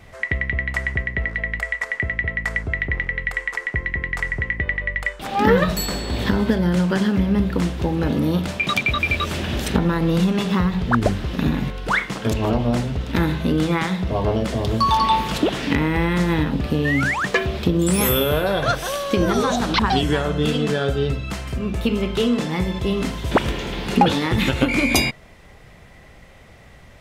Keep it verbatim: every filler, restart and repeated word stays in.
เท่ากันแล้วเราก็ทำให้มันกลมๆแบบนี้ประมาณนี้ใช่ไหมคะอ่าพอแล้วครับอ่าอย่างนี้นะต่อมาเลยต่อเลยอ่าโอเคทีนี้เนี่ยถึงขั้นตอนสำคัญมีแววดีมีแววดีคิมจะกิ้งหรือนะจะกิ้งเหมือนนะ